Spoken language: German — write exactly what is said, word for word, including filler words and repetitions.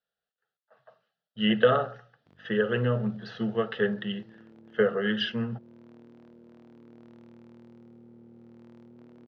Jeder Färinger und Besucher kennt die färöischen